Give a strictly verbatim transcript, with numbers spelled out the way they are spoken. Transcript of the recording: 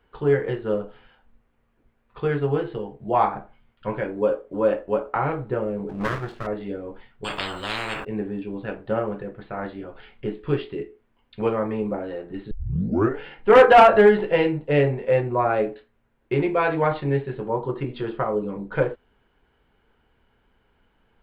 clear as a clear as a whistle. Why? Okay, what what what I've done with my Presagio, what a lot of individuals have done with their Presagio, is pushed it. What do I mean by that? This is throat doctors and and and like anybody watching this that's a vocal teacher is probably gonna cut